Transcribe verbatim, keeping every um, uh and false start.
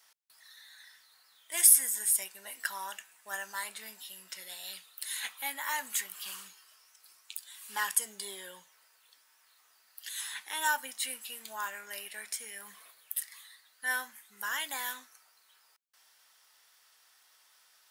This is a segment called What Am I Drinking Today? And I'm drinking Mountain Dew. And I'll be drinking water later too. Well, bye now.